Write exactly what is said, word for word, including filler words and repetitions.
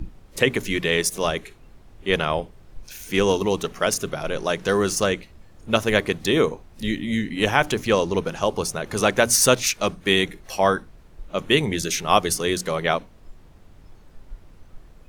take a few days to like, you know, feel a little depressed about it. Like there was like nothing I could do. You you, you have to feel a little bit helpless in that, because like that's such a big part of being a musician, obviously, is going out